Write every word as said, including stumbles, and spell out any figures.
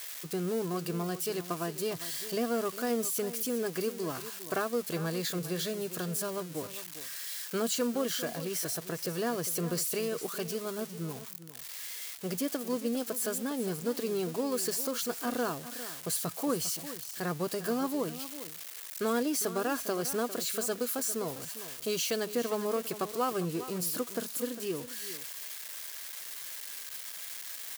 В глубину ноги молотели по воде, левая рука инстинктивно гребла, правую при малейшем движении пронзала боль. Но чем больше Алиса сопротивлялась, тем быстрее уходила на дно. Где-то в глубине подсознания внутренний голос истошно орал: «Успокойся, работай головой». Но Алиса барахталась, напрочь позабыв основы. Еще на первом уроке по плаванию инструктор твердил: